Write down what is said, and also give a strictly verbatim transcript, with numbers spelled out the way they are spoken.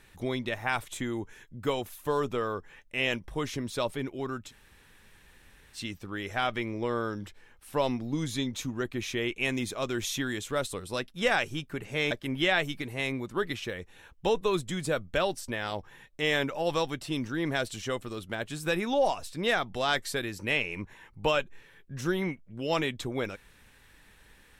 going to have to go further and push himself in order to T three, having learned from losing to Ricochet and these other serious wrestlers. Like, yeah, he could hang, and yeah, he can hang with Ricochet. Both those dudes have belts now, and all Velveteen Dream has to show for those matches is that he lost. And yeah, Black said his name, but Dream wanted to win.